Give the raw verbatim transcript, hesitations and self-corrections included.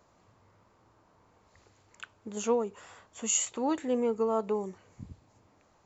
джой существует ли мегалодон